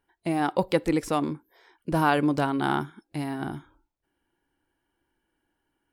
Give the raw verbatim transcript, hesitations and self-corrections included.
Eh, och att det liksom, det här moderna... Eh,